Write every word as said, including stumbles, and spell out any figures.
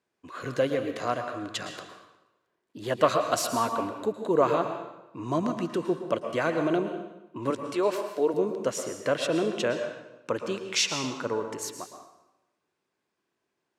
हृदयविदारकं जातम्, यतः अस्माकं कुक्कुरः मम पितुः प्रत्यागमनं, मृत्योः पूर्वं तस्य दर्शनं च प्रतीक्षां करोति स्म।